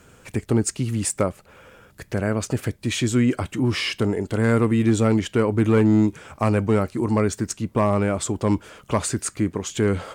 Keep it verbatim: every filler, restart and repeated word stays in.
architektonických výstav, které vlastně fetišizují ať už ten interiérový design, když to je obydlení, anebo nějaký urbanistický plány a jsou tam klasicky prostě